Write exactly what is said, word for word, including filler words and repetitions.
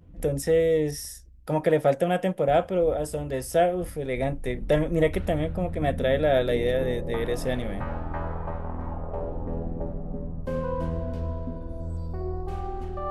Entonces, como que le falta una temporada, pero hasta donde está, uf, elegante. También- mira que también como que me atrae la, la idea de, de ver ese anime.